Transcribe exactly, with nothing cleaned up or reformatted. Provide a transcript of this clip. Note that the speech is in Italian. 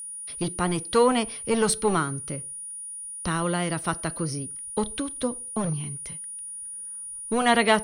il panettone e lo spumante. Paola era fatta così, o tutto o niente. Una ragazza